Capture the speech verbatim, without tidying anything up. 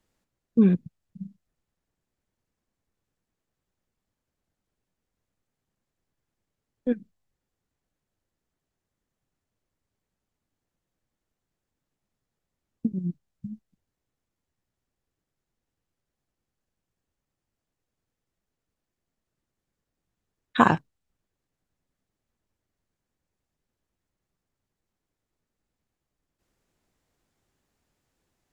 อืมอืมอืมค่ะ